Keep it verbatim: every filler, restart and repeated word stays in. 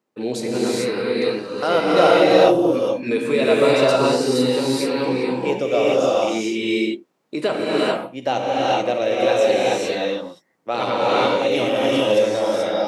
música también. Ah, mirá, me fui a la panza. ¿Qué tocabas? Y guitarra. Guitarra, guitarra de clase, digamos. Va, español, español.